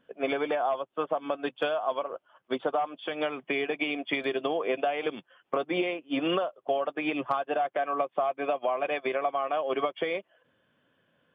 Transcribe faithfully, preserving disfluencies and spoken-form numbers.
നിലവിലെ അവസ്ഥ സംബന്ധിച്ച് അവർ വിശദാംശങ്ങൾ തേടുകയും ചെയ്തിരുന്നു. എന്തായാലും പ്രതിയെ ഇന്ന് കോടതിയിൽ ഹാജരാക്കാനുള്ള സാധ്യത വളരെ വിരളമാണ്. ഒരുപക്ഷെ